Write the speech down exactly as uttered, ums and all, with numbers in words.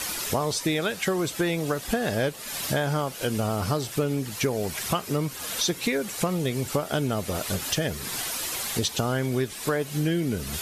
Whilst the Electra was being repaired, Earhart and her husband, George Putnam, secured funding for another attempt, this time with Fred Noonan,